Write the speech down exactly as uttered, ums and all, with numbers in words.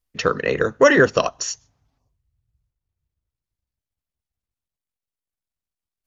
Terminator. What are your thoughts?